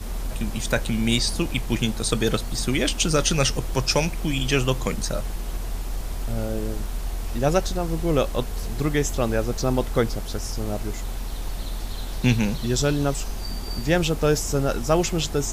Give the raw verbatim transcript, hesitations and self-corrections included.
i w takim miejscu i później to sobie rozpisujesz, czy zaczynasz od początku i idziesz do końca? Ja zaczynam w ogóle od drugiej strony, ja zaczynam od końca przez scenariusz. Mhm. Jeżeli na przykład wiem, że to jest scenariusz, załóżmy, że to jest